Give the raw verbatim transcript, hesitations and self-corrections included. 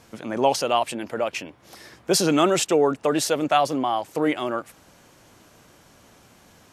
and they lost that option in production. This is an unrestored thirty-seven thousand mile, three owner